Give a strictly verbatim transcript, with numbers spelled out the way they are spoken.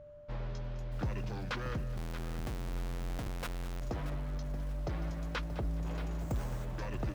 Gotta come back.